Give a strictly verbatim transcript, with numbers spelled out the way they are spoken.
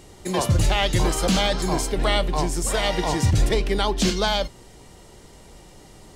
Protagonists, imagine this, the ravages of savages, taking out your lab.